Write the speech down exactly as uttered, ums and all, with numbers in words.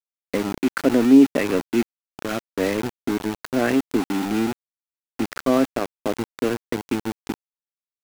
and economies like a big bank to decline to be named because of political sensitivity.